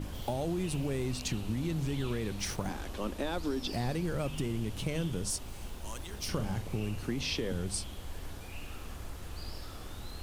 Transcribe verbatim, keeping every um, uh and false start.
always ways to reinvigorate a track. On average, adding or updating a canvas on your track will increase shares